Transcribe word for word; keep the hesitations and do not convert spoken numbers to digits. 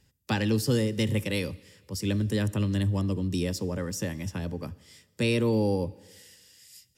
para el uso de, de recreo. Posiblemente ya están los nenes jugando con diez o whatever sea en esa época. Pero